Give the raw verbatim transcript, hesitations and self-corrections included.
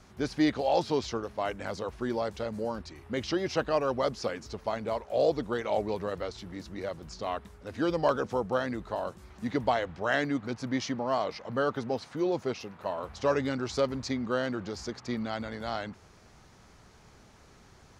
This vehicle also is certified and has our free lifetime warranty. Make sure you check out our websites to find out all the great all-wheel drive S U Vs we have in stock. And if you're in the market for a brand new car, you can buy a brand new Mitsubishi Mirage, America's most fuel efficient car, starting under seventeen grand or just sixteen thousand nine hundred ninety-nine dollars.